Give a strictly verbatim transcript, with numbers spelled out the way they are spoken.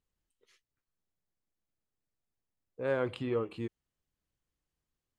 Eh, anch'io, anch'io.